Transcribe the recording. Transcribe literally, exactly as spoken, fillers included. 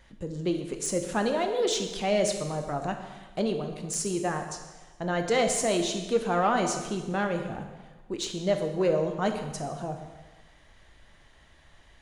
Believe it, said Fanny. I know she cares for my brother. Anyone can see that. And I dare say she'd give her eyes if he'd marry her, which he never will, I can tell her.